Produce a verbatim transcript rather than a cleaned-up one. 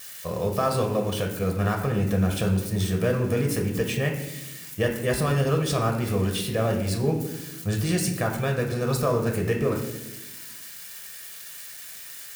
otázok, lebo však sme naplnili ten náš čas, myslím si, že veľmi velice výtečne. Ja, ja som aj rozmýšľal nad výzvou, že či ti dávať výzvu, že ty, že si Catman, tak sa dostal do také debile.